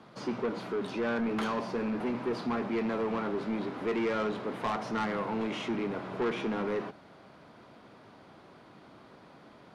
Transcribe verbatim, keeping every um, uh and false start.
sequence for Jeremy Nelson. I think this might be another one of his music videos, but Fox and I are only shooting a portion of it.